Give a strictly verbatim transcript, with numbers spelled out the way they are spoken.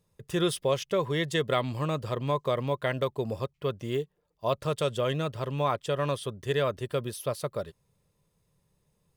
ଏଥିରୁ ସ୍ପଷ୍ଟ ହୁଏ ଯେ ବ୍ରାହ୍ମଣ ଧର୍ମ କର୍ମକାଣ୍ଡକୁ ମହତ୍ତ୍ୱ ଦିଏ ଅଥଚ ଜୈନଧର୍ମ ଆଚରଣ ଶୁଦ୍ଧିରେ ଅଧିକ ବିଶ୍ୱାସ କରେ ।